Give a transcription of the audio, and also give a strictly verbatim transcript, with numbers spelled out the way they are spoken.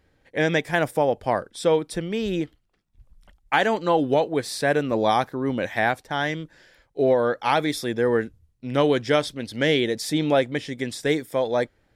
and then they kind of fall apart. So to me, I don't know what was said in the locker room at halftime, or obviously there were no adjustments made. It seemed like Michigan State felt like